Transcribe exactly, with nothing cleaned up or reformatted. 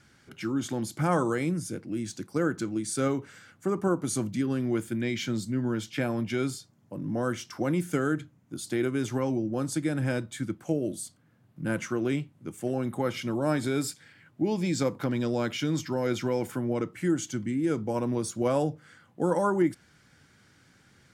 Jerusalem's power reigns, at least declaratively so, for the purpose of dealing with the nation's numerous challenges. On March twenty-third, the State of Israel will once again head to the polls. Naturally, the following question arises: will these upcoming elections draw Israel from what appears to be a bottomless well, or are we